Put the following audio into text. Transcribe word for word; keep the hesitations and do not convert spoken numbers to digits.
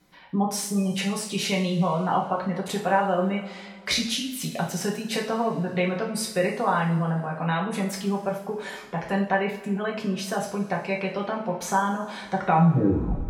moc něčeho stišeného, naopak mi to připadá velmi křičící. A co se týče toho, dejme tomu spirituálního nebo jako náboženského prvku, tak ten tady v téhle knížce, aspoň tak, jak je to tam popsáno, tak tam